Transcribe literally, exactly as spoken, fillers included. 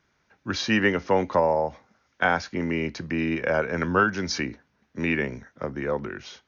receiving a phone call asking me to be at an emergency meeting of the elders.